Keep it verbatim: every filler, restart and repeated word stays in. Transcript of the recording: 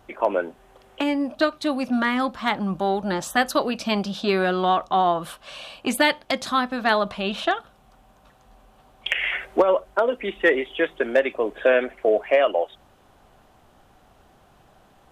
common. And doctor, with male pattern baldness, that's what we tend to hear a lot of. Is that a type of alopecia? Well, alopecia is just a medical term for hair loss.